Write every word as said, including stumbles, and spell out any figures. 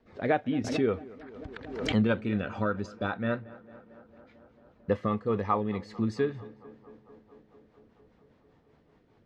I got these too. Ended up getting that Harvest Batman, the Funko, the Halloween exclusive.